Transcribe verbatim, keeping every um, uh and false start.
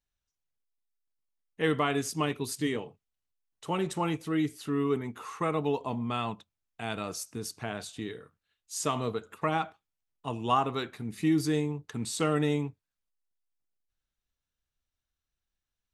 Hey everybody, it's Michael Steele. twenty twenty-three threw an incredible amount at us this past year. Some of it crap, a lot of it confusing, concerning.